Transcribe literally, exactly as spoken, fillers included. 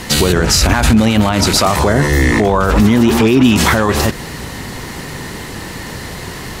Whether it's half a million lines of software or nearly eighty pyrotechnic